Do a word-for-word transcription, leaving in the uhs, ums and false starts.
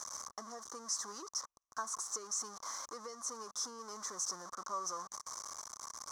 and have things to eat?" asked Stacy, evincing a keen interest in the proposal.